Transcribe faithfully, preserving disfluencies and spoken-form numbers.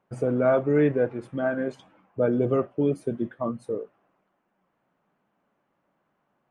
as a library that is managed by Liverpool City Council.